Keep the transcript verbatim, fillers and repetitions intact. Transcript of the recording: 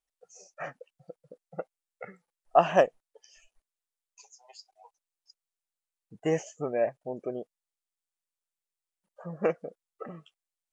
はい。ですね、ほんとに。